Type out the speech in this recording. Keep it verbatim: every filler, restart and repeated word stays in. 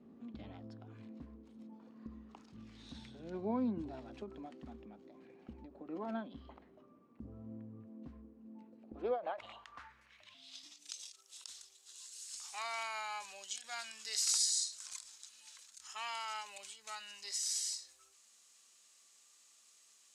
みたいなやつがすごいんだが、ちょっと待って待って待って。でこれは何？これは何？はあ、文字盤です。はあ、文字盤です。